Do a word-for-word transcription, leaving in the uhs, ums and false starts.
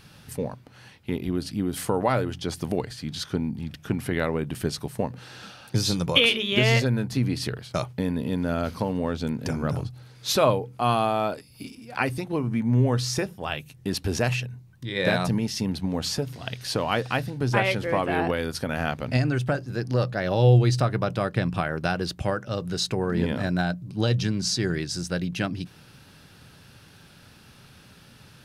form. He, he was he was for a while. He was just the voice. He just couldn't he couldn't figure out a way to do physical form. This is in the books. Idiot. This is in the T V series. Oh. In in uh, Clone Wars and, and Rebels. Dumb. So uh, I think what would be more Sith-like is possession. Yeah, that to me seems more Sith-like. So I, I think possession is probably a way that's going to happen. And there's look, I always talk about Dark Empire. That is part of the story yeah. and, and that Legends series is that he jumped. He